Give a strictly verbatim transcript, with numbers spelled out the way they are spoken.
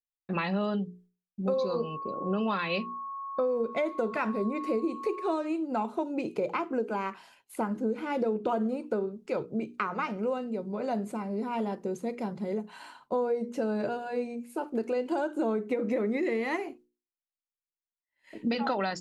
thoải mái hơn môi trường Ừ. kiểu nước ngoài ấy. Ừ, ê, tớ cảm thấy như thế thì thích hơn ý, nó không bị cái áp lực là sáng thứ hai đầu tuần ý, tớ kiểu bị ám ảnh luôn, kiểu mỗi lần sáng thứ hai là tớ sẽ cảm thấy là ôi trời ơi, sắp được lên thớt rồi, kiểu kiểu như thế ấy. Bên cậu là